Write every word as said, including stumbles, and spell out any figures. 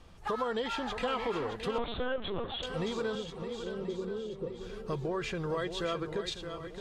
From our nation's capital to Los Angeles, and even in abortion rights advocates